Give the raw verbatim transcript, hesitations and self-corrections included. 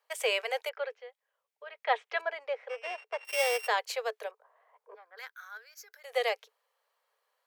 സേവനത്തെക്കുറിച്ച് ഒരു കസ്റ്റമറിന്റെ ഹൃദയസ്പർശിയായ സാക്ഷ്യപത്രം ഞങ്ങളെ ആവേശഭരിതരാക്കി.